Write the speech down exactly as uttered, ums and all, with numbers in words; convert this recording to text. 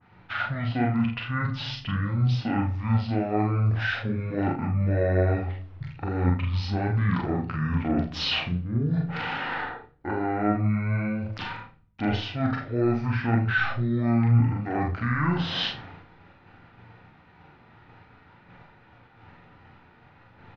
Kausalitätsdienst, wir sagen schon mal immer äh, die Sunny A G dazu. Ähm, das wird häufig an Schulen in A Gs